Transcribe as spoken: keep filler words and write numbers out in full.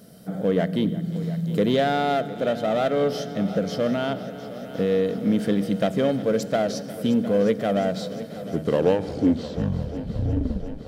hoy aquí. Quería trasladaros en persona eh, mi felicitación por estas cinco décadas de trabajo